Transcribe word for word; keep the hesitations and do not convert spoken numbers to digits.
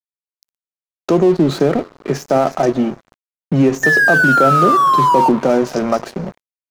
Todo tu ser está allí y estás aplicando tus facultades al máximo.